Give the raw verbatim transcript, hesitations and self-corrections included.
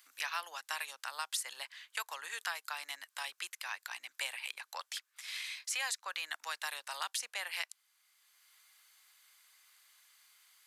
ja halua tarjota lapselle joko lyhytaikainen tai pitkäaikainen perhe ja koti. Sijaiskodin voi tarjota lapsiperhe